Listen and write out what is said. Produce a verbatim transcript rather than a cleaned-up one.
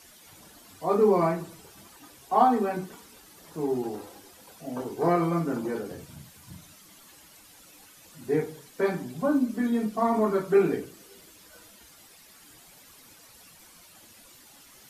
Otherwise, I went to uh, Royal London the other day. They spent one billion pounds on that building.